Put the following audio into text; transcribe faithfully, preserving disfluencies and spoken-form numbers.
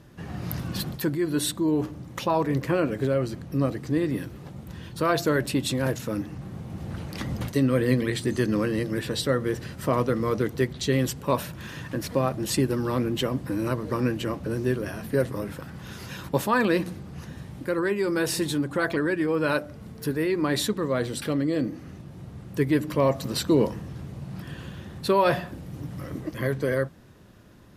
to give the school clout in Canada because I was not a Canadian. So I started teaching. I had fun. Didn't know any English. They didn't know any English. I started with Father, Mother, Dick, James, Puff, and Spot, and see them run and jump, and I would run and jump, and then they'd laugh. We had a lot of fun. Well, finally, I got a radio message in the Crackler radio that today my supervisor's coming in to give clout to the school. So I hired the air.